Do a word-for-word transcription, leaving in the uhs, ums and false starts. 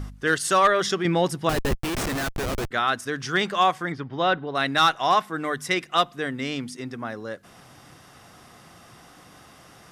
Their sorrow shall be multiplied that hasten after other gods. Their drink offerings of blood will I not offer, nor take up their names into my lip.